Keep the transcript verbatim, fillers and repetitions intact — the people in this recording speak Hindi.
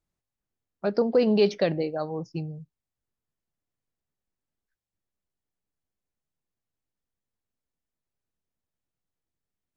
और तुमको इंगेज कर देगा वो उसी में।